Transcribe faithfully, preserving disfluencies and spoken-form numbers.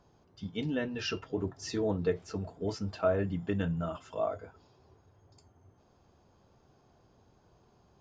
Die inländische Produktion deckt zum großen Teil die Binnennachfrage.